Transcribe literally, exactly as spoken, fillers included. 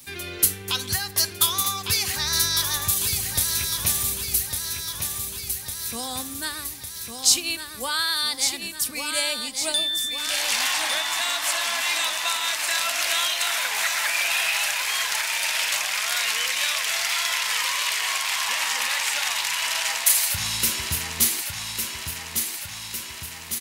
For my cheap wine and a three-day gross.